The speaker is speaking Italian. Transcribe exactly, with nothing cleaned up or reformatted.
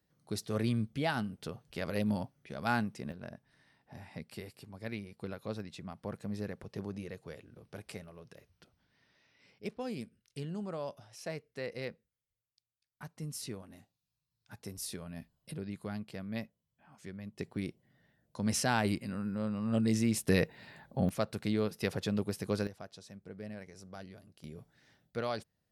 questo rimpianto che avremo più avanti, nel, eh, che, che magari quella cosa dici, ma porca miseria, potevo dire quello, perché non l'ho detto? E poi il numero sette è attenzione, attenzione, e lo dico anche a me, ovviamente qui, come sai, non, non, non esiste un fatto che io stia facendo queste cose le faccia sempre bene, perché sbaglio anch'io, però